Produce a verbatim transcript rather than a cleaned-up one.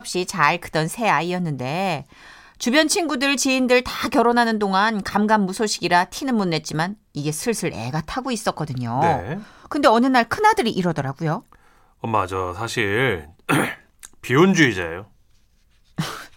없이 잘 크던 새 아이였는데 주변 친구들, 지인들 다 결혼하는 동안 감감무소식이라 티는 못 냈지만 이게 슬슬 애가 타고 있었거든요. 네. 근데 어느 날 큰아들이 이러더라고요. 엄마, 저 사실 비혼주의자예요.